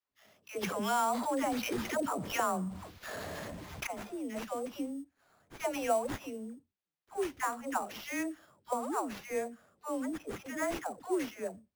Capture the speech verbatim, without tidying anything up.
也成了后代学习的榜样。感谢您的收听，下面有请故事大会导师王老师为我们解析这段小故事。